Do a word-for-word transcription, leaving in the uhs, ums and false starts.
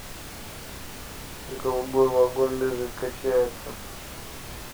Голубой вагон лежит, качается.